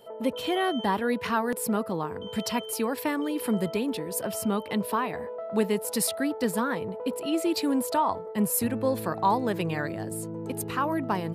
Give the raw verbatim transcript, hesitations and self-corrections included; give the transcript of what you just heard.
The Kidde battery-powered smoke alarm protects your family from the dangers of smoke and fire. With its discreet design, it's easy to install and suitable for all living areas. It's powered by a